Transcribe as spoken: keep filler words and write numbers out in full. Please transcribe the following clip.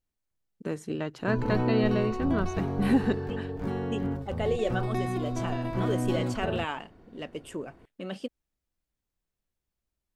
Deshilachada, creo que ya le dicen, no sé. Sí, sí, acá le llamamos deshilachada, ¿no? Deshilachar la, la pechuga. Me imagino